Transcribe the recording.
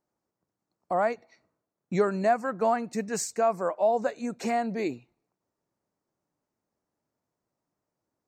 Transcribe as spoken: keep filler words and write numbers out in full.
All right? You're never going to discover all that you can be